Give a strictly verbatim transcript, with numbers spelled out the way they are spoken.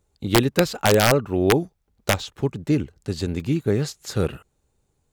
ییلہِ تَس عیال روو، تَس پھُٹ دِل تہٕ زِندگی گٔیَس ژھٔر۔